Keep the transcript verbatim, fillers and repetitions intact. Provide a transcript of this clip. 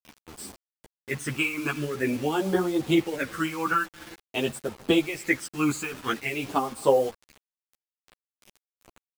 It's a game that more than one million people have pre-ordered, and it's the biggest exclusive on any console